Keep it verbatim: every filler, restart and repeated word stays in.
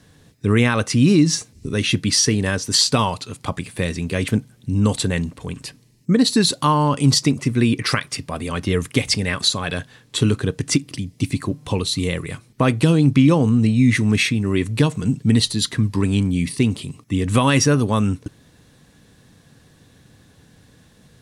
The reality is that they should be seen as the start of public affairs engagement, not an end point. Ministers are instinctively attracted by the idea of getting an outsider to look at a particularly difficult policy area. By going beyond the usual machinery of government, ministers can bring in new thinking. The advisor, the one